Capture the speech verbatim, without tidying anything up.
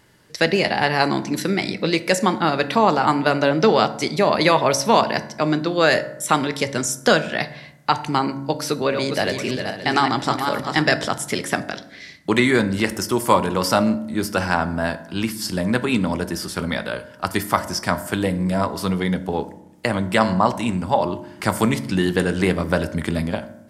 Utvärdera, är det här någonting för mig? Och lyckas man övertala användaren då att ja, jag har svaret, ja men då är sannolikheten större att man också går vidare till en annan plattform, en webbplats till exempel. Och det är ju en jättestor fördel. Och sen just det här med livslängden på innehållet i sociala medier. Att vi faktiskt kan förlänga, och som du var inne på, även gammalt innehåll kan få nytt liv eller leva väldigt mycket längre.